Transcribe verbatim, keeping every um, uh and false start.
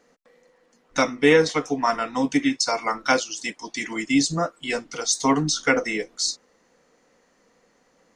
També es recomana no utilitzar-la en casos d'hipotiroïdisme i en trastorns cardíacs.